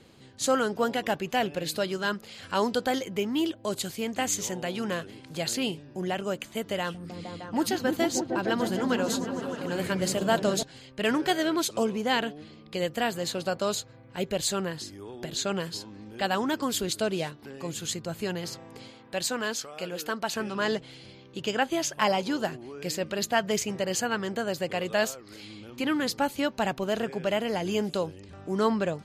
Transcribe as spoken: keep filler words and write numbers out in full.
Solo en Cuenca Capital prestó ayuda a un total de mil ochocientas sesenta y una, y así, un largo etcétera. Muchas veces hablamos de números, que no dejan de ser datos, pero nunca debemos olvidar que detrás de esos datos hay personas, personas, cada una con su historia, con sus situaciones, personas que lo están pasando mal y que gracias a la ayuda que se presta desinteresadamente desde Cáritas, tienen un espacio para poder recuperar el aliento, un hombro